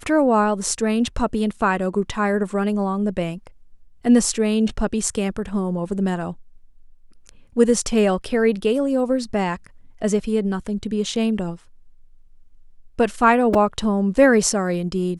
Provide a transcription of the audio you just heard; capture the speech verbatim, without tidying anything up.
After a while, the strange puppy and Fido grew tired of running along the bank, and the strange puppy scampered home over the meadow, with his tail carried gaily over his back as if he had nothing to be ashamed of. But Fido walked home very sorry indeed,